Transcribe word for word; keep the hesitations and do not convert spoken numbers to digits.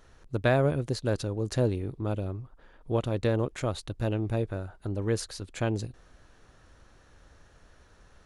The bearer of this letter will tell you, madame, what I dare not trust to pen and paper, and the risks of transit.